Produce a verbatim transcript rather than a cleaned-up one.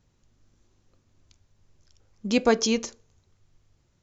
гепатит